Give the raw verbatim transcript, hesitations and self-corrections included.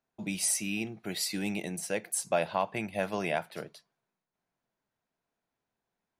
will be seen pursuing insects by hopping heavily after it.